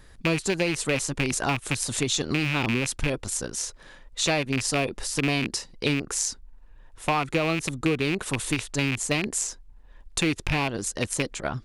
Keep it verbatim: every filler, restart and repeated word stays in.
Most of these recipes are for sufficiently harmless purposes. Shaving soap, cement, inks, five gallons of good ink for fifteen cents, tooth powders, et cetera.